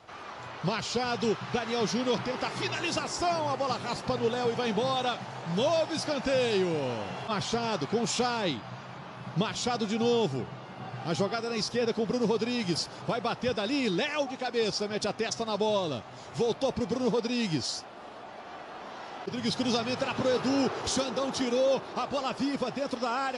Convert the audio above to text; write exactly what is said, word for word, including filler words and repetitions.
Machado, Daniel Júnior tenta a finalização, a bola raspa no Léo e vai embora. Novo escanteio. Machado com o Chay. Machado de novo. A jogada na esquerda com o Bruno Rodrigues. Vai bater dali, Léo de cabeça, mete a testa na bola. Voltou para o Bruno Rodrigues. Rodrigues, cruzamento era pro Edu. Xandão tirou, a bola viva dentro da área.